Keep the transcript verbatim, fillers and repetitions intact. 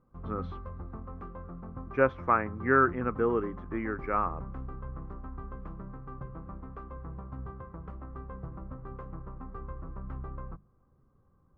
justifying your inability to do your job.